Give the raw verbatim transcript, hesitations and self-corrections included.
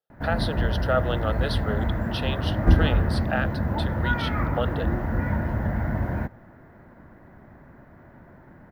Passengers traveling on this route changed trains at to reach London.